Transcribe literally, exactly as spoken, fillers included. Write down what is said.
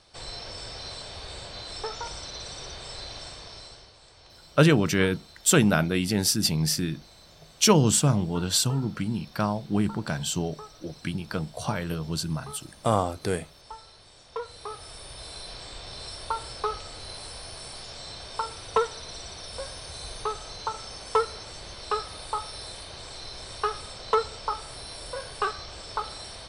而且我觉得最难的一件事情是，就算我的收入比你高，我也不敢说我比你更快乐或是满足啊。对。